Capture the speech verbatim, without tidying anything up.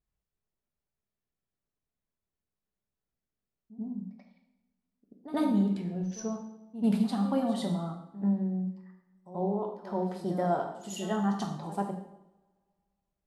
嗯，那你比如说，你平常会用什么，嗯，头头皮的就是让它长头发的